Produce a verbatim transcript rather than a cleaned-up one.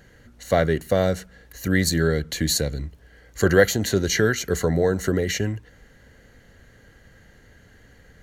five eight five, three zero two seven. For directions to the church or for more information,